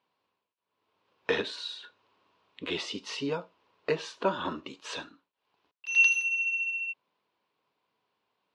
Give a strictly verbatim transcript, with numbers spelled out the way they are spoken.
Ez gezitzia ez da handitzen.